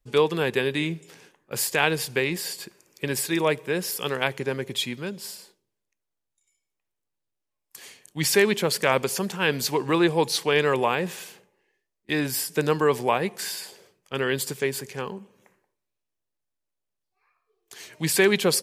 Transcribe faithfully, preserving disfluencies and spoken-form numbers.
build an identity, a status based in a city like this on our academic achievements? We say we trust God, but sometimes what really holds sway in our life is the number of likes on our InstaFace account. We say we trust